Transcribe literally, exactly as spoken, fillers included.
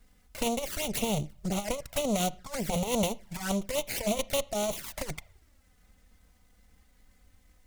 खंडसा झील भारत के नागपुर जिले में रामटेक शहर के पास स्थित